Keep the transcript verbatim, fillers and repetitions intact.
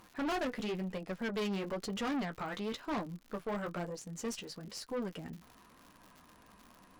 Her mother could even think of her being able to join their party at home before her brothers and sisters went to school again.